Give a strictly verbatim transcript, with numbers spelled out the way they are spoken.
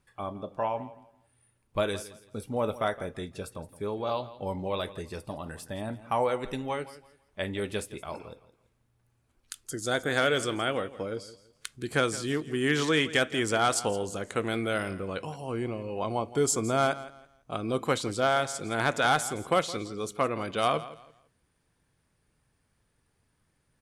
um, the problem. But it's it's more the fact that they just don't feel well, or more like they just don't understand how everything works, and you're just the outlet. It's exactly how it is in my workplace. Because you, we usually get these assholes that come in there and be like, oh, you know, I want this and that, uh, no questions asked, and I have to ask them questions because that's part of my job.